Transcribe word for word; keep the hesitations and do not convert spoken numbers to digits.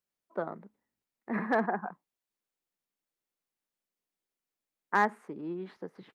Voltando. Assista, assis